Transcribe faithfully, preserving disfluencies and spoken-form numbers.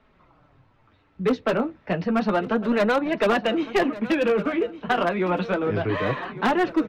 Ves, però, que ens hem assabentat d'una nòvia que va tenir en Pedro Ruiz a Ràdio Barcelona. És veritat. Ara escoltem